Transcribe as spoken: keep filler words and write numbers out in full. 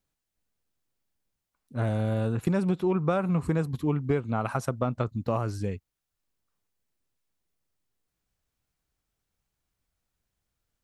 آه في ناس بتقول بارن وفي ناس بتقول بيرن، على حسب بقى انت هتنطقها ازاي.